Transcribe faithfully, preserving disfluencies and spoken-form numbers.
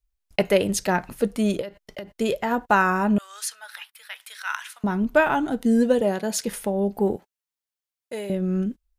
af dagens gang, fordi at, at det er bare noget, som er rigtig, rigtig rart for mange børn at vide, hvad det er, der skal foregå. Øhm,